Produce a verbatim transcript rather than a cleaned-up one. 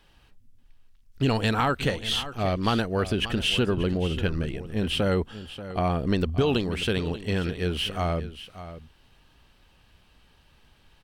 You know, in our case, uh, my net worth is considerably more than ten million dollars. And so, uh, I mean, the building we're sitting in is uh,